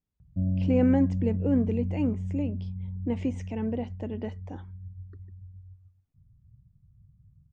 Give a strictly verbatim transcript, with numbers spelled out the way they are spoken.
Clement blev underligt ängslig när fiskaren berättade detta.